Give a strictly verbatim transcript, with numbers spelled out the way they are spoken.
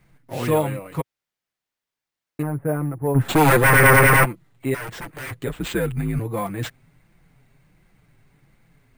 Oj, som oj, oj. kom sen på fyra Ericsson ökar försäljningen organiskt.